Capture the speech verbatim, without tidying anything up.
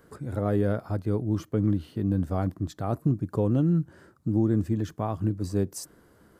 Reihe hat ja ursprünglich in den Vereinigten Staaten begonnen und wurde in viele Sprachen übersetzt.